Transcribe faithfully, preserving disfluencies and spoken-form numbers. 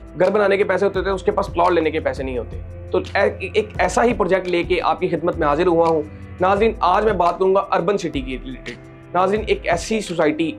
घर बनाने के पैसे होते थे, उसके पास प्लॉट लेने के पैसे नहीं होते। तो एक ऐसा ही प्रोजेक्ट लेके आपकी खिदमत में हाजिर हुआ हूँ। नाज़रीन, आज मैं बात करूँगा अर्बन सिटी की रिलेटेड। नाज़रीन, एक ऐसी सोसाइटी